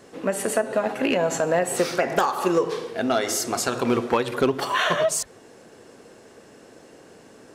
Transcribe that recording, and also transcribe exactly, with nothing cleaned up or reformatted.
Mas você sabe que é uma criança, né? Seu pedófilo. É nóis. Marcelo Camelo pode porque eu não posso.